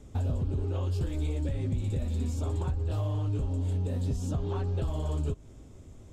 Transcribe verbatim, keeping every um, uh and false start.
I don't do no tricking, baby. That's just something I don't do. That's just something I don't do.